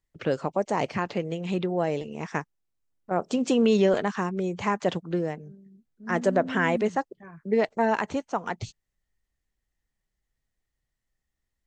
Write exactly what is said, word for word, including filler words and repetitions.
เผลอเขาก็จ่ายค่าเทรนนิ่งให้ด้วยอะไรอย่างเงี้ยค่ะก็จริง ๆ มีเยอะนะคะ มีแทบจะทุกเดือน อืมอือาจจะแบบหายไปมสักค่ะเดือนเอ่ออาทิตย์สองอาทิตย์